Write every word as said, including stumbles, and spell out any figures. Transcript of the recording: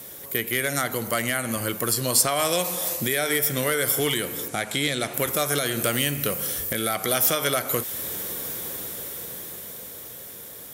que quieran acompañarnos el próximo sábado, día diecinueve de julio, aquí en las puertas del Ayuntamiento, en la Plaza de las Costillas.